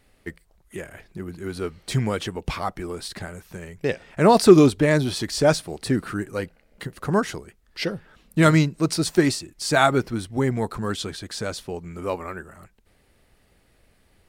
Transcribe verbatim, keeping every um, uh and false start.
Yeah, it was it was a too much of a populist kind of thing. Yeah, and also those bands were successful too, cre- like c- commercially. Sure. You know, I mean, let's let's face it. Sabbath was way more commercially successful than the Velvet Underground.